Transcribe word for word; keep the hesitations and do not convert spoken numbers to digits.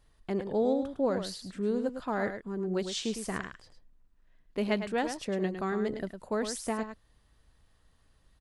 An old horse drew the cart on which she sat. They had dressed her in a garment of coarse sack